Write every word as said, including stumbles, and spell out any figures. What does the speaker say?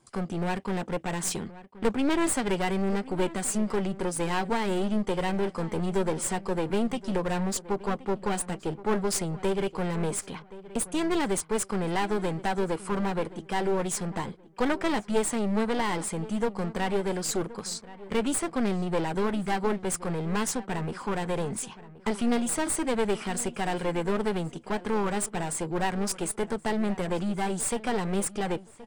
Continuar con la preparación. Lo primero es agregar en una cubeta cinco litros de agua e ir integrando el contenido del saco de veinte kilogramos poco a poco hasta que el polvo se integre con la mezcla. Extiéndela después con el lado dentado de forma vertical u horizontal. Coloca la pieza y muévela al sentido contrario de los surcos. Revisa con el nivelador y da golpes con el mazo para mejor adherencia. Al finalizar se debe dejar secar alrededor de veinticuatro horas para asegurarnos que esté totalmente adherida y seca la mezcla de